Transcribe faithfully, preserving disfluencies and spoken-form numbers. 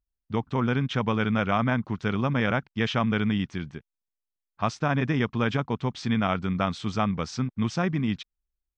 Doktorların çabalarına rağmen kurtarılamayarak, yaşamlarını yitirdi. Hastanede yapılacak otopsinin ardından Suzan Basın, Nusaybin ilçe